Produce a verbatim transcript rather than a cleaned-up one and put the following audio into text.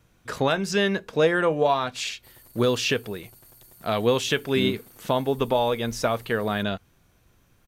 Clemson player to watch, Will Shipley. Uh, Will Shipley mm. fumbled the ball against South Carolina.